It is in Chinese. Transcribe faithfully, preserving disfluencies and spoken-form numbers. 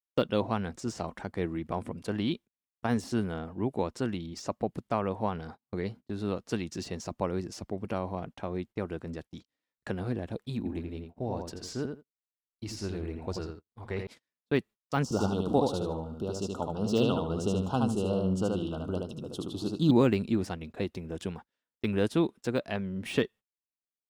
third 的话呢，至少它可以 rebound from 这里。但是呢，如果这里 support 不到的话呢 ，OK， 就是说这里之前 support 的位置 support 不到的话，它会掉得更加低，可能会来到一五零零或者是一四六零或者 OK， 所以暂时还没有破，所以我们不要先 comment 先，我们先看先这里能不能顶得住，就是一五二零、一五三零可以顶得住嘛？顶得住这个 M shape